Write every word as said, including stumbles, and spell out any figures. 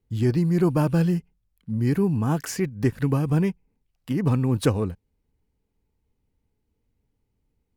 यदि मेरो बाबाले मेरो मार्क सिट देख्नुभयो भने के भन्नुहुन्छ होला?